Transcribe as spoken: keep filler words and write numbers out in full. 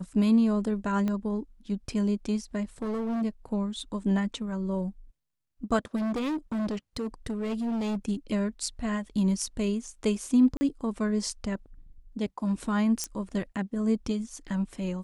of many other valuable utilities by following the course of natural law. But when they undertook to regulate the Earth's path in space, they simply overstepped the confines of their abilities and failed.